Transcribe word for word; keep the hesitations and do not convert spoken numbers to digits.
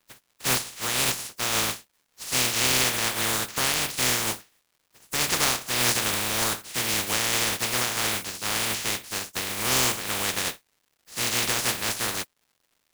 this race of C G, and we were trying to think about things in a more two D way and think about how you design shapes as they move in a way that C G doesn't necessarily